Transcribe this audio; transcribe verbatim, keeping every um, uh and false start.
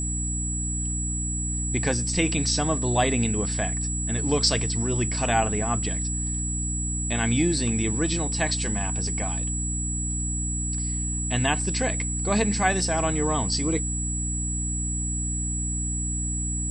because it's taking some of the lighting into effect, and it looks like it's really cut out of the object. And I'm using the original texture map as a guide. And that's the trick. Go ahead and try this out on your own. See what it